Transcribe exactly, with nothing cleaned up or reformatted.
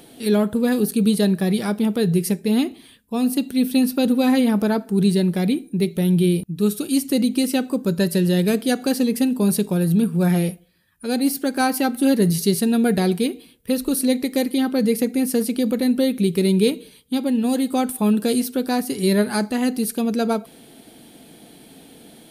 Allot हुआ है उसकी भी जानकारी आप यहाँ पर देख सकते हैं। कौन से प्रेफरेंस पर हुआ है यहाँ पर आप पूरी जानकारी देख पाएंगे। दोस्तों इस तरीके से आपको पता चल जाएगा कि आपका सिलेक्शन कौन से कॉलेज में हुआ है। अगर इस प्रकार से आप जो है रजिस्ट्रेशन नंबर डाल के फिर इसको सिलेक्ट करके यहाँ पर देख सकते हैं सर्च के बटन पर क्लिक करेंगे, यहाँ पर नो रिकॉर्ड फाउंड का इस प्रकार से एरर आता है, तो इसका मतलब आप